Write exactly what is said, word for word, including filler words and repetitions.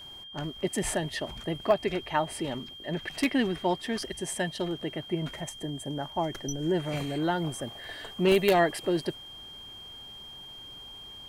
Um, it's essential. They've got to get calcium. And particularly with vultures, it's essential that they get the intestines and the heart and the liver and the lungs, and maybe are exposed to